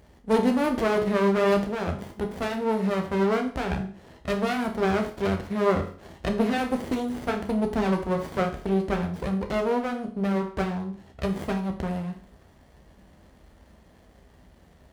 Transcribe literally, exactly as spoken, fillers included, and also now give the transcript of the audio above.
They did not drag her away at once, but sang with her for a long time, and then at last dragged her off, and behind the scenes something metallic was struck three times, and everyone knelt down and sang a prayer.